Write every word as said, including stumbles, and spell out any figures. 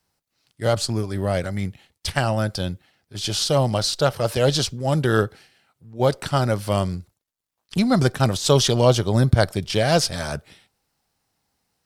You're absolutely right. I mean, talent, and there's just so much stuff out there. I just wonder what kind of, um, you remember the kind of sociological impact that jazz had.